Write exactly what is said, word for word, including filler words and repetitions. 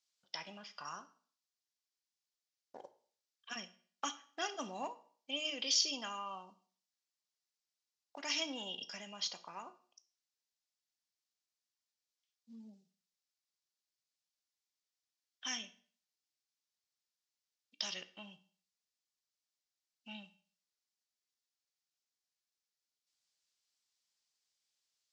ってありますか？はい。あ、何度も？ええ、嬉しいな。ここら辺に行かれましたか？うん。はい。小樽、うん。うん。